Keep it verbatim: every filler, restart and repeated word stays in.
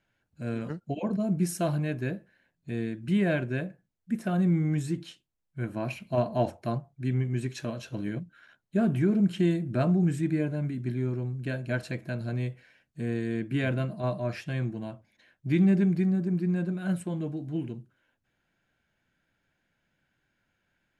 Hı Ee, hı. Orada bir sahnede e, bir yerde bir tane müzik var a- alttan bir mü- müzik çal- çalıyor. Ya diyorum ki ben bu müziği bir yerden bir biliyorum. Ger- gerçekten hani e, bir yerden a- aşinayım buna. Dinledim dinledim dinledim en sonunda bu buldum.